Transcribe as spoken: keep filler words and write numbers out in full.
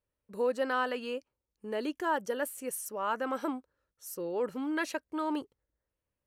भोजनालये नलिकाजलस्य स्वादमहं सोढुं न शक्नोमि।